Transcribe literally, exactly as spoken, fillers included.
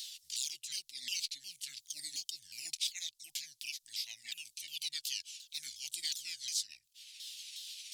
ভারতীয় পররাষ্ট্রমন্ত্রীর কোনো রকম নোট ছাড়া কঠিন প্রশ্ন সামলানোর ক্ষমতা দেখে আমি হতবাক হয়ে গিয়েছিলাম।